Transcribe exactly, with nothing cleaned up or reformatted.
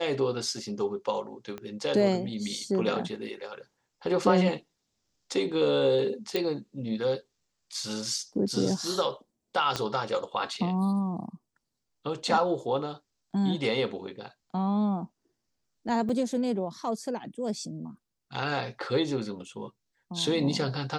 再多的事情都会暴露，对不对？你再多的秘密不了解的也了解。他就发现这个这个女的只只知道大手大脚的花钱，哦，然后家务活呢、嗯、一点也不会干。哦，那不就是那种好吃懒做型吗？哎，可以就这么说。所以你想看他